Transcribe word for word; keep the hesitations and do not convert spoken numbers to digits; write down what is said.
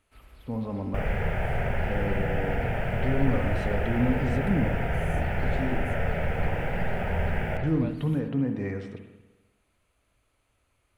Son zamanlar. Ee, Dune var mesela. Dune'u izledin mi? Dune, Dune, Dune diye yazılır.